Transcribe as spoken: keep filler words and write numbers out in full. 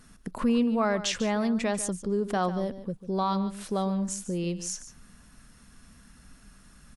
The queen wore a trailing dress of blue velvet with long flowing sleeves.